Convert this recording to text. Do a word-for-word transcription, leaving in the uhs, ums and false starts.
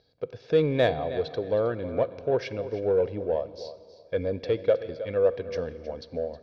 But the thing now was to learn in what portion of the world he was, and then take up his interrupted journey once more.